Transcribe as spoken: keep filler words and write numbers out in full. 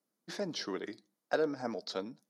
Eventually, Adam Hamilton